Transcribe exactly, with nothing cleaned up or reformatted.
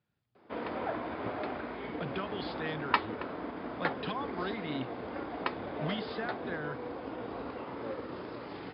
a double standard here. Like Tom Brady, we sat there